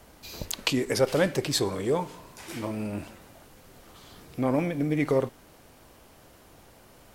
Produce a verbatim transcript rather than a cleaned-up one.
Chi, esattamente chi sono io? Non, no, non mi, non mi ricordo.